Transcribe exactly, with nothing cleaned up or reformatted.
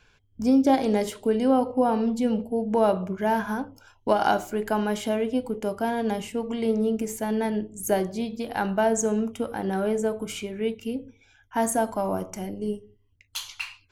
Jinja inachukuliwa kuwa mji mkubwa wa buraha wa Afrika Mashariki kutokana na shughuli nyingi sana za jiji ambazo mtu anaweza kushiriki hasa kwa watalii.